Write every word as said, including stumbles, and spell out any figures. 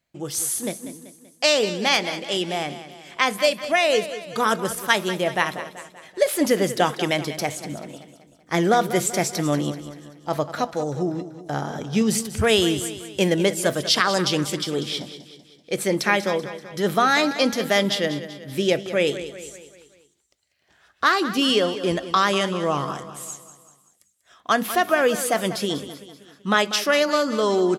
were smitten. Amen and amen. As they prayed, God was fighting their battles. Listen to this documented testimony. I love this testimony of a couple who uh, used praise in the midst of a challenging situation. It's entitled, Divine Intervention via Praise. I deal in iron rods. On February seventeenth, my trailer load